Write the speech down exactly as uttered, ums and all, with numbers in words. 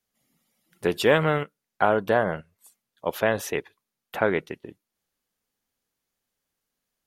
The German Ardennes offensive targeted